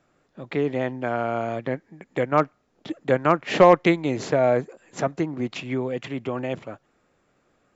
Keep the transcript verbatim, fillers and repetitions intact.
Okay, then uh, the the not the not shore thing is uh, something which you actually don't have lah.